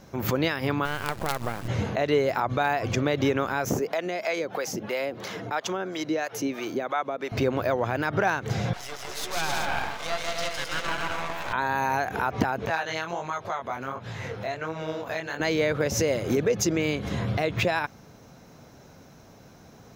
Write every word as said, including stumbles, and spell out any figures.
Mfoni ahema akwaba ede aba dwumadi no ase ene eye kweside Achuma Media T V ya baba be piemu ewo ha na bra a atata na yama makwaba no eno mu ena na ye hwese ye betimi etwa